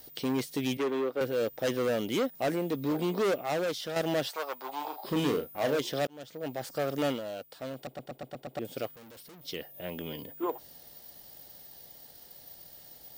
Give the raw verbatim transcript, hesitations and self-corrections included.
кеңестик идеологияга пайдаланды, э? Ал енді бүгінгі абай шығармашылығы, бүгінгі күні абай шығармашылығын басқа қырынан танытып сұрақпен бастайыншы әңгімені. Жоқ.